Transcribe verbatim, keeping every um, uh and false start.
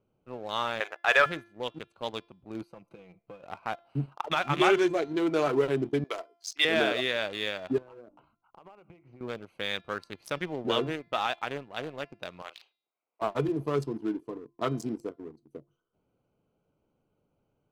The line. I know his look. It's called like the blue something, but I, I'm not. I'm not like you know when they're like wearing the bin bags. Yeah, yeah, yeah, yeah, yeah. I'm not a big Zoolander fan personally. Some people love no. it, but I, I didn't. I didn't like it that much. Uh, I think the first one's really funny. I haven't seen the second one.